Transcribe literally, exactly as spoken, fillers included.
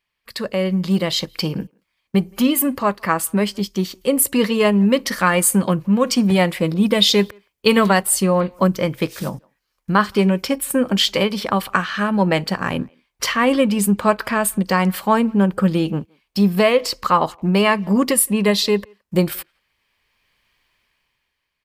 aktuellen Leadership-Themen. Mit diesem Podcast möchte ich dich inspirieren, mitreißen und motivieren für Leadership, Innovation und Entwicklung. Mach dir Notizen und stell dich auf Aha-Momente ein. Teile diesen Podcast mit deinen Freunden und Kollegen. Die Welt braucht mehr gutes Leadership, den